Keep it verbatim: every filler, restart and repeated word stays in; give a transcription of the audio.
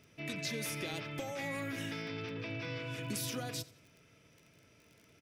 It just got born and stretched